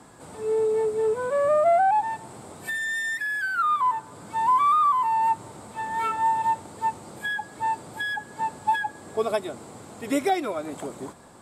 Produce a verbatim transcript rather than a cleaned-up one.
こんな感じなんです。で、でかいのがね、ちょっと待って。